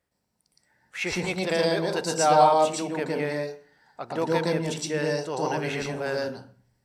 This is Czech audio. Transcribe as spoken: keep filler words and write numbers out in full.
Všichni, které mi otec dává, přijdou ke mně, a kdo ke mně přijde, toho nevyženu ven.